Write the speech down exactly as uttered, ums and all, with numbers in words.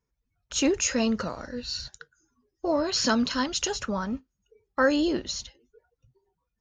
Two train cars, or sometimes just one, are used.